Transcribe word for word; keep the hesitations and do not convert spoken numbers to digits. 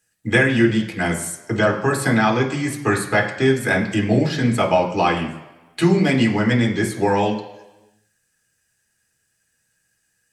Their uniqueness, their personalities, perspectives, and emotions about life. Too many women in this world